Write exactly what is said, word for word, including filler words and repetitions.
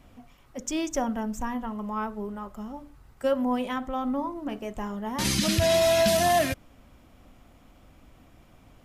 chỉ chọn làm sai rằng là mọi vụ nó có cơ môi áp lo nón mày cái tàu đó